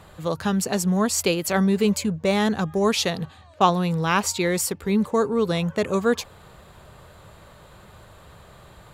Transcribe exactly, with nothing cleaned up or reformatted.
comes as more states are moving to ban abortion following last year's Supreme Court ruling that overturned